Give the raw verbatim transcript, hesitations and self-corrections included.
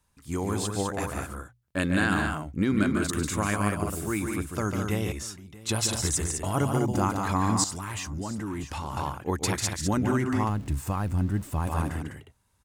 Yours, Yours forever. forever. And, and now, now, new members can try Audible free for thirty days. Just, Just visit audible.com slash WonderyPod or text WonderyPod to five hundred five hundred.